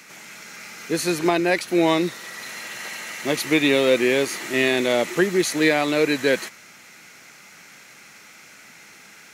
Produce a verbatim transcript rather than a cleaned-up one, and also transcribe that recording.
This is my next one, next video that is, and uh, previously I noted that